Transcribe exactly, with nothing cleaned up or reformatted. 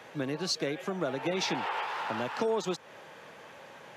minute escape from relegation, and their cause was